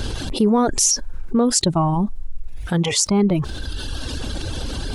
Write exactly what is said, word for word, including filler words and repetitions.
He wants, most of all, understanding.